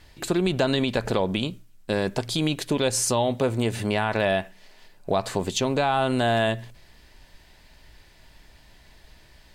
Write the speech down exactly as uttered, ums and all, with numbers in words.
Którymi danymi tak robi? Takimi, które są pewnie w miarę łatwo wyciągalne,